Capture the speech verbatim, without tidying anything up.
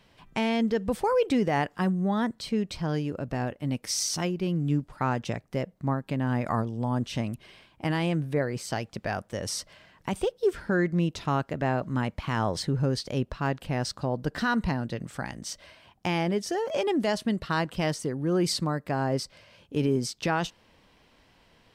And uh, before we do that, I want to tell you about an exciting new project that Mark and I are launching, and I am very psyched about this. I think you've heard me talk about my pals who host a podcast called The Compound and Friends. And it's a, an investment podcast. They're really smart guys. It is Josh